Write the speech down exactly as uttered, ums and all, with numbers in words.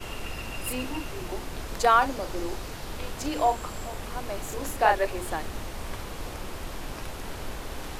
ਸੀਹੂ ਨੂੰ ਜਾਣ ਮਗਰੋਂ ਤੀਜੀ ਔਖਾ ਔਖਾ ਮਹਿਸੂਸ ਕਰ ਰਹੇ ਸਨ।